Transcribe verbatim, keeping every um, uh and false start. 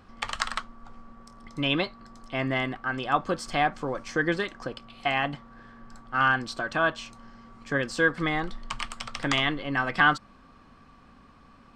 name it, and then on the Outputs tab for what triggers it, click Add on Start Touch, trigger the serve command, command, and now the console